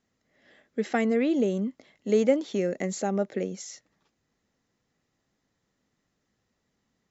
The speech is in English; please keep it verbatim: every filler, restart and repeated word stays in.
Refinery Lane Leyden Hill and Summer Place